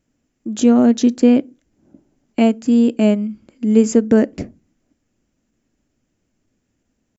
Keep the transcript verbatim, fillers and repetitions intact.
Georgette Attie and Lizabeth